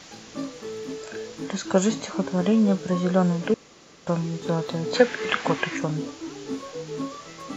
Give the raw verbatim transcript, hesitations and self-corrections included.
Расскажи стихотворение про зеленую тучу, которую называют цепь или кот ученый.